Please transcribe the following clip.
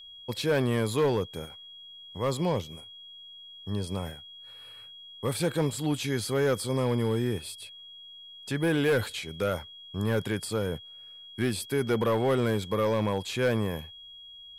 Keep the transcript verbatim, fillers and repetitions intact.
Молчание золота. Возможно. Не знаю. Во всяком случае, своя цена у него есть. Тебе легче, да, не отрицаю. Ведь ты добровольно избрала молчание.